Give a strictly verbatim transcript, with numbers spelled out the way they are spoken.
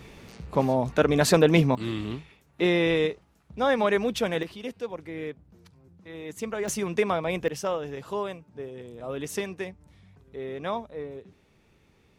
como terminación del mismo. Uh-huh. Eh, no demoré mucho en elegir esto porque eh, siempre había sido un tema que me había interesado desde joven, de adolescente, eh, ¿no? Eh,